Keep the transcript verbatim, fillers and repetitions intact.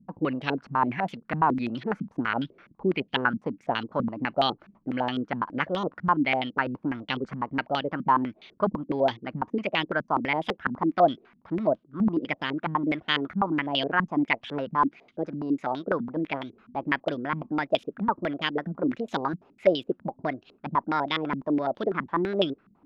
คนครับชายห้าสิบเก้าหญิงห้าสิบสามผู้ติดตามสิบสามคนนะครับก็กำลังจะลักลอบข้ามแดนไปฝั่งกัมพูชาครับก็ได้ทำการควบคุมตัวนะครับซึ่งจากการตรวจสอบและสักถามขั้นต้นทั้งหมดไม่มีเอกสารการเดินทางเข้ามาในราชอาณาจักรไทยครับก็จะมีสองกลุ่มด้วยกันนะครับกลุ่มแรกก็เจ็ดสิบเก้าคนครับแล้วก็กลุ่มที่สองสี่สิบหกคนนะครับก็ได้นำตัวผู้ต้องหาทั้งหนึ่ง